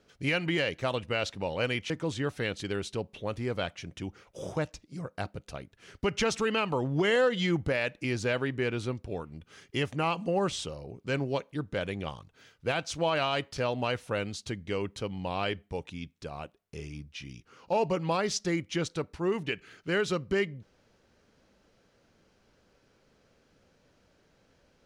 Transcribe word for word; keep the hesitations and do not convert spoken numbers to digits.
The N B A, college basketball, N H L tickles your fancy. There is still plenty of action to whet your appetite. But just remember, where you bet is every bit as important, if not more so, than what you're betting on. That's why I tell my friends to go to my bookie dot a g. Oh, but my state just approved it. There's a big